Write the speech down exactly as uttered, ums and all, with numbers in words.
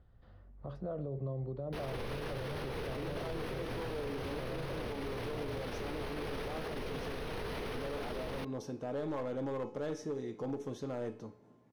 وقتی در لبنان بودم برنامه Nos sentaremos, veremos los precios y cómo funciona esto.